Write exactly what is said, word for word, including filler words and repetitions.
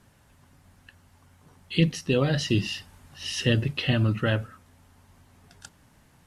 "It's the oasis," said the camel-driver.